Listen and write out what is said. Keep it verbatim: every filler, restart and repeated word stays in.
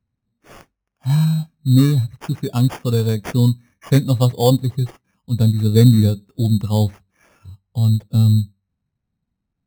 Nee, hab zu viel Angst vor der Reaktion, schenk noch was Ordentliches und dann diese Wendy da oben drauf. Und ähm,